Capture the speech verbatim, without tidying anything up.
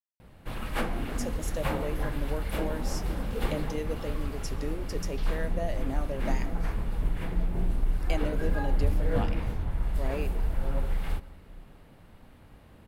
took a step away from the workforce and did what they needed to do to take care of that, and now they're back. And they're living a different life, right?